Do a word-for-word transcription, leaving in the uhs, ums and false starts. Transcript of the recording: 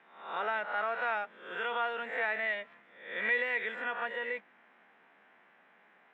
అలా తర్వాత హుజురాబాద్ నుంచి ఆయన ఎమ్మెల్యే గెలిచిన పంచాలి